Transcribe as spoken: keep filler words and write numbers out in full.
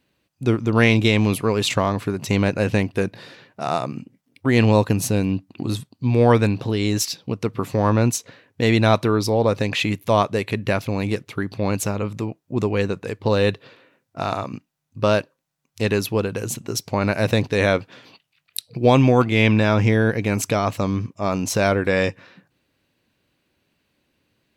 the the rain game was really strong for the team. I, I think that um, Rian Wilkinson was more than pleased with the performance. Maybe not the result. I think she thought they could definitely get three points out of the the way that they played. Um, but it is what it is at this point. I think they have one more game now here against Gotham on Saturday.